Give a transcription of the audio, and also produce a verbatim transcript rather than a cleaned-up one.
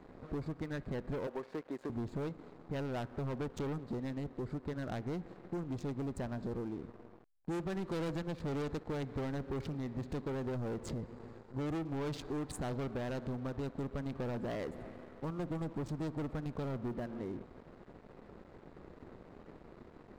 পশু কেনার ক্ষেত্রে অবশ্যই কিছু বিষয় খেয়াল রাখতে হবে। চলুন জেনে নেই পশু কেনার আগে কোন বিষয়গুলি জানা জরুরি। কুরবানি করার জন্য শরীয়তে কয়েক ধরনের পশু নির্দিষ্ট করে দেওয়া হয়েছে। গরু, মহিষ, উট, ছাগল, ভেড়া, দুম্বা দিয়ে কুরবানি করা যায়, অন্য কোনো পশু দিয়ে কুরবানি করার বিধান নেই।